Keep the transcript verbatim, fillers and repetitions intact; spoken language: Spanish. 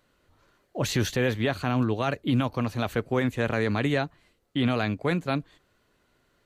O si ustedes viajan a un lugar y no conocen la frecuencia de Radio María y no la encuentran,